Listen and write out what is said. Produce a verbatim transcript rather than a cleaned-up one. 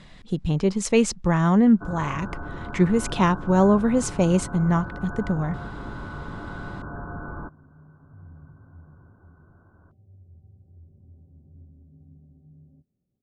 He painted his face brown and black, drew his cap well over his face, and knocked at the door.